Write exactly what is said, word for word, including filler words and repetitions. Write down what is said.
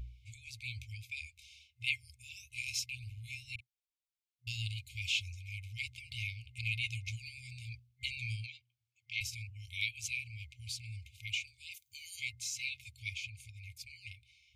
who was being profiled, they were all asking really quality questions, and I'd write them down, and I'd either journal on them in the moment, based on where I was at in my personal and professional life, or I'd save the question for the next morning.